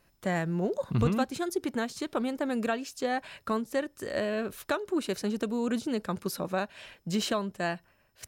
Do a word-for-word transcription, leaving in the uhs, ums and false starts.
temu, mhm. bo dwa tysiące piętnaście, pamiętam jak graliście koncert w kampusie, w sensie to były urodziny kampusowe, dziesiąte